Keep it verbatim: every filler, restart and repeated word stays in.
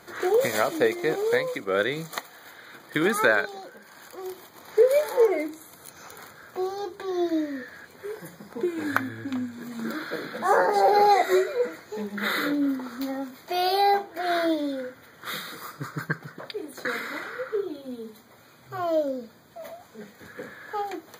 Here, I'll take it. Thank you, buddy. Who is that? Who is this? Baby. Baby. It's your baby. Hey. Hey.